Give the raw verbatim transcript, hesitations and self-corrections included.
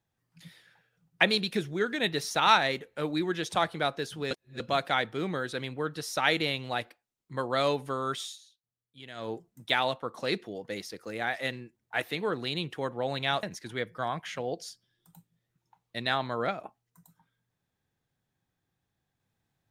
I mean, because we're going to decide, uh, we were just talking about this with the Buckeye Boomers. I mean, we're deciding like Moreau versus, you know, Gallup or Claypool, basically. I, and I think we're leaning toward rolling out because we have Gronk, Schultz, and now Moreau.